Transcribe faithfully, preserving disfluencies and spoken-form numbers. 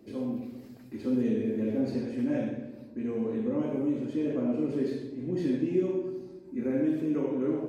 son, que son de, de alcance nacional, pero el programa de economía social para nosotros es, es muy sentido y realmente lo, lo hemos